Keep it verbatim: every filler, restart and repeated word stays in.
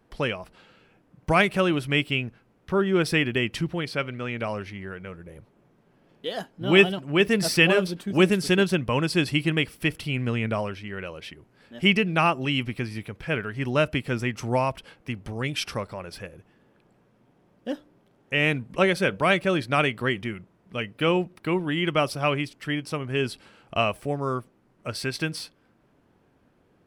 playoff. Brian Kelly was making, per U S A Today, two point seven million dollars a year at Notre Dame. Yeah, no, with I know. with That's incentives, with incentives and bonuses, he can make fifteen million dollars a year at L S U. Yeah. He did not leave because he's a competitor. He left because they dropped the Brinks truck on his head. Yeah. And like I said, Brian Kelly's not a great dude. Like, go go read about how he's treated some of his uh, former assistants.